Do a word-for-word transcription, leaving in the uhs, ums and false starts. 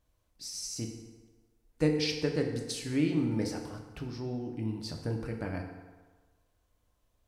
c'est peut-être, je suis peut-être habitué, mais ça prend toujours une certaine préparation.